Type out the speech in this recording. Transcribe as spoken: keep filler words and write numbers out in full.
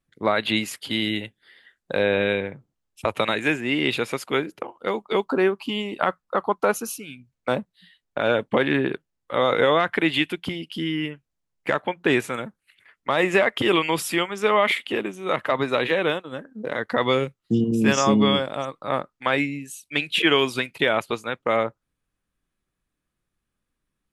Lá diz que é, Satanás existe, essas coisas. Então, eu, eu creio que a- acontece sim, né? É, pode, eu, eu acredito que, que, que aconteça, né? Mas é aquilo, nos filmes eu acho que eles acabam exagerando, né? Acaba Sim, sendo algo sim. a- a- mais mentiroso, entre aspas, né? Pra,